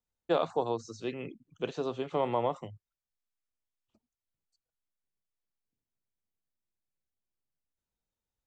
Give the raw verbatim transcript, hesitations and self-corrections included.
Ja, Afro-Haus, deswegen werde ich das auf jeden Fall mal machen.